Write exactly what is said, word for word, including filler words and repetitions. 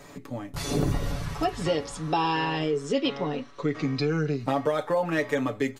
Point. Quick Zips by Zippy Point. Quick and dirty. I'm Brock Romanek. I'm a big